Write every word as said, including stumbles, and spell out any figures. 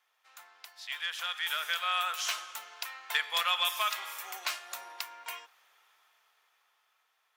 Se deixa virar relaxo, temporal apaga o fogo.